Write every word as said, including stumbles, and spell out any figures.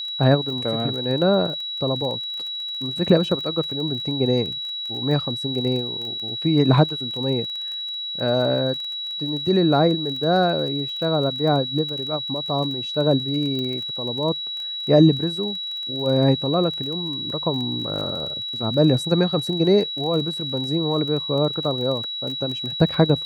هياخد الموتوسيكل تمام. من هنا طلبات. الموتوسيكل يا باشا بتأجر في اليوم ب ميتين جنيه و150 جنيه و- وفي لحد تلتمية. آه نديل العيل من ده يشتغل بيه دليفري بقى في مطعم، يشتغل بيه في طلبات، يقلب رزقه، وهيطلع لك في اليوم رقم آه، خزعبلي. اصل انت مية وخمسين جنيه وهو اللي بيصرف بنزين وهو اللي بيغير قطع الغيار، فانت مش محتاج حاجه في